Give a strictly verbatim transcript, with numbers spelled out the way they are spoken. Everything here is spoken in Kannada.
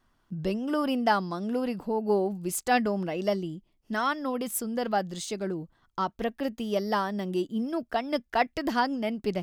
ಬೆಂಗ್ಳೂರಿಂದ ಮಂಗ್ಳೂರಿಗ್ ಹೋಗೋ ವಿಸ್ಟಾಡೋಮ್ ರೈಲಲ್ಲಿ ನಾನ್ ನೋಡಿದ್ ಸುಂದರ್ವಾದ್ ದೃಶ್ಯಗಳು, ಆ ಪ್ರಕೃತಿ ಎಲ್ಲ ನಂಗೆ ಇನ್ನೂ ಕಣ್ಣಿಗ್ ಕಟ್ದ್ ಹಾಗ್ ನೆನ್ಪಿದೆ.